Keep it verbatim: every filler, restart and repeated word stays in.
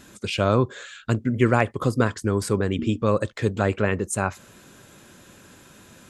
the show. And you're right, because Max knows so many people, it could like lend itself